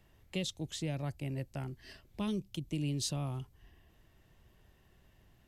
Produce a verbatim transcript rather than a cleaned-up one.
keskuksia rakennetaan, pankkitilin saa